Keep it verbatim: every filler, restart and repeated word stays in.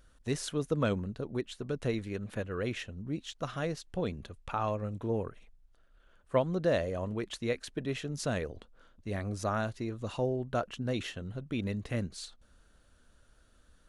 This was the moment at which the Batavian Federation reached the highest point of power and glory. From the day on which the expedition sailed, the anxiety of the whole Dutch nation had been intense.